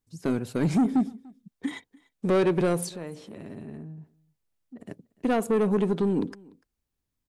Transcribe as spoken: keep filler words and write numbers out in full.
Biz de öyle söyleyeyim. Böyle biraz şey, e, biraz böyle Hollywood'un